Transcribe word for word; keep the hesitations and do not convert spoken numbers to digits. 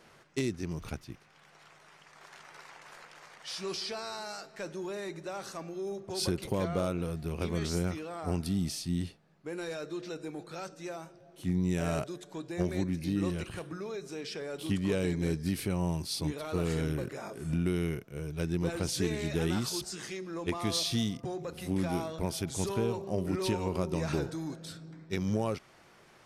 et démocratique. Ces trois balles de revolver ont dit ici qu'il y a, ont voulu dire qu'il y a une différence entre le, la démocratie et le judaïsme, et que si vous pensez le contraire, on vous tirera dans le dos. Et moi,